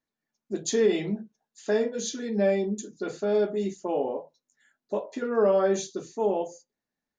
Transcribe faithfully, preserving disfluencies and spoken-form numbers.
The team, famously named the Furby Four, popularized the fourth